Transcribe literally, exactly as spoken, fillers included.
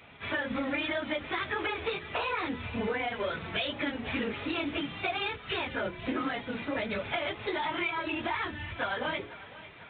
Los burritos de Taco Bell te esperan. Huevos, bacon, crujiente y tres quesos. No es un sueño, es la realidad. Solo es